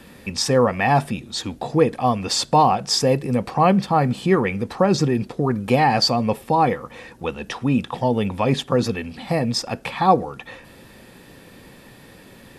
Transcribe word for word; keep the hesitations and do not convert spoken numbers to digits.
Sarah Matthews, who quit on the spot, said in a primetime hearing the president poured gas on the fire, with a tweet calling Vice President Pence a coward.